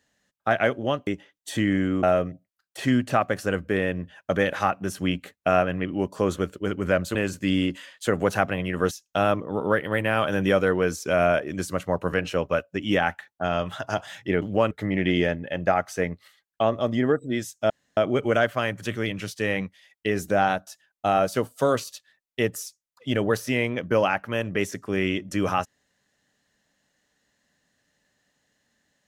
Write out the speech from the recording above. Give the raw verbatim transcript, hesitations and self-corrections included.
I, I want to um, two topics that have been a bit hot this week, um, and maybe we'll close with, with with them. So one is the sort of what's happening in university um, right right now, and then the other was uh, this is much more provincial, but the E A C, um, you know, one community and and doxing on on the universities. Uh, what, what I find particularly interesting is that uh, so first it's you know we're seeing Bill Ackman basically do hostile